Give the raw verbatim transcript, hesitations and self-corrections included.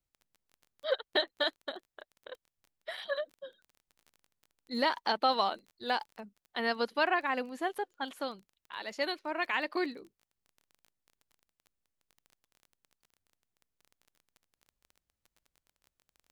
لا طبعا لا. انا بتفرج على مسلسل خلصان علشان اتفرج على كله.